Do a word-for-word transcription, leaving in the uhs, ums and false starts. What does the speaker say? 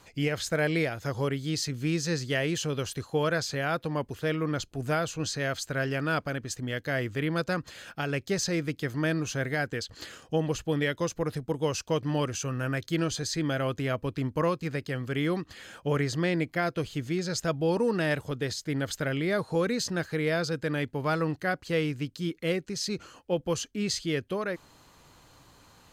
Η Αυστραλία θα χορηγήσει βίζες για είσοδο στη χώρα σε άτομα που θέλουν να σπουδάσουν σε αυστραλιανά πανεπιστημιακά ιδρύματα, αλλά και σε ειδικευμένους εργάτες. Ο Ομοσπονδιακός Πρωθυπουργός Σκοτ Μόρισον ανακοίνωσε σήμερα ότι από την πρώτη Δεκεμβρίου ορισμένοι κάτοχοι βίζας θα μπορούν να έρχονται στην Αυστραλία χωρίς να χρειάζεται να υποβάλουν κάποια ειδική αίτηση όπως ίσχυε τώρα.